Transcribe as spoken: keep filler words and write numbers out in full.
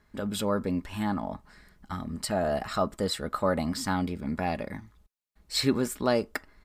absorbing panel um, to help this recording sound even better. She was like,